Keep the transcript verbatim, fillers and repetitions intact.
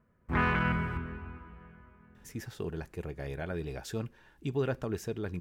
sobre las que recaerá la delegación y podrá establecer las